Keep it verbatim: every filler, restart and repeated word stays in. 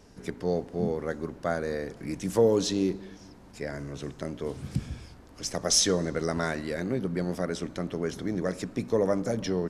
che può, può raggruppare i tifosi che hanno soltanto questa passione per la maglia, e noi dobbiamo fare soltanto questo, quindi qualche piccolo vantaggio